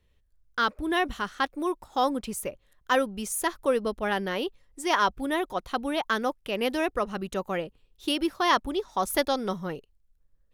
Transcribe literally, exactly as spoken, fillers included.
আপোনাৰ ভাষাত মোৰ খং উঠিছে আৰু বিশ্বাস কৰিব পৰা নাই যে আপোনাৰ কথাবোৰে আনক কেনেদৰে প্ৰভাৱিত কৰে সেই বিষয়ে আপুনি সচেতন নহয়।